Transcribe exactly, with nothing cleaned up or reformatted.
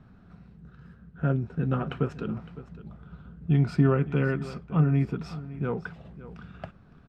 and, and not twisted. You can see right there, it's underneath its yoke.